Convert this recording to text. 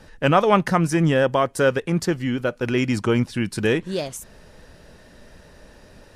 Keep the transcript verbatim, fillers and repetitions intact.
Another one comes in here about uh, the interview that the lady's going through today. Yes.